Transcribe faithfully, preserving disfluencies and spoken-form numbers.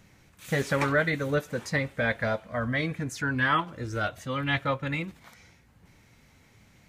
Okay, so we're ready to lift the tank back up. Our main concern now is that filler neck opening.